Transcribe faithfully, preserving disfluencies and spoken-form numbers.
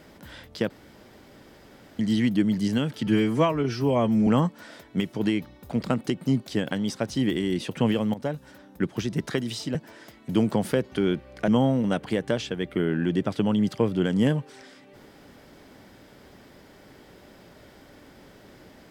qui a deux mille dix-huit deux mille dix-neuf, qui devait voir le jour à Moulins, mais pour des contraintes techniques, administratives et surtout environnementales, le projet était très difficile. Donc en fait, euh, on a pris attache avec euh, le département limitrophe de la Nièvre.